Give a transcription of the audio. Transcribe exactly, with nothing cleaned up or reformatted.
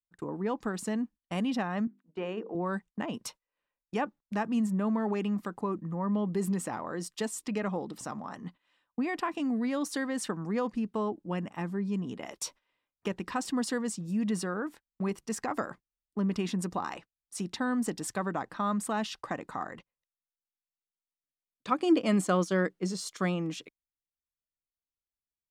to a real person anytime, day or night. Yep, that means no more waiting for, quote, normal business hours just to get a hold of someone. We are talking real service from real people whenever you need it. Get the customer service you deserve with Discover. Limitations apply. See terms at discover.com slash credit card. Talking to Ann Selzer is a strange